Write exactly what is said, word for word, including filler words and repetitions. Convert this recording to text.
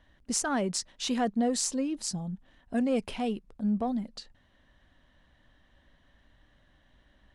Besides, she had no sleeves on, only a cape and bonnet.